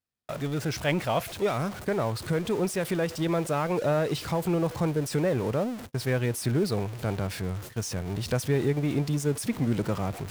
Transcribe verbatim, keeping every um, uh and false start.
gewisse Sprengkraft. Ja, genau. Es könnte uns ja vielleicht jemand sagen, äh, ich kaufe nur noch konventionell, oder? Das wäre jetzt die Lösung dann dafür, Christian. Nicht, dass wir irgendwie in diese Zwickmühle geraten.